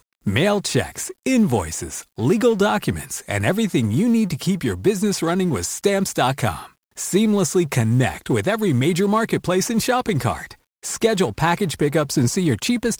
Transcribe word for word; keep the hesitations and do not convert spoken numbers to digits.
Mail checks, invoices, legal documents, and everything you need to keep your business running with Stamps dot com. Seamlessly connect with every major marketplace and shopping cart. Schedule package pickups and see your cheapest